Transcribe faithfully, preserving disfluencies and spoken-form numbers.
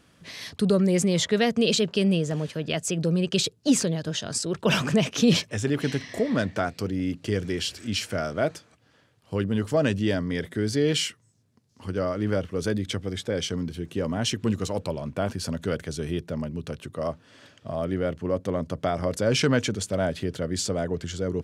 tudom nézni és követni, és egyébként nézem, hogy hogy játszik Dominik, és iszonyatosan szurkolok neki. Ez egyébként egy kommentátori kérdést is felvet, hogy mondjuk van egy ilyen mérkőzés, hogy a Liverpool az egyik csapat, és teljesen mindegy, hogy ki a másik, mondjuk az Atalantát, hiszen a következő héten majd mutatjuk a, a Liverpool-Atalanta párharc első meccsét, aztán rá egy hétre visszavágott is az Európa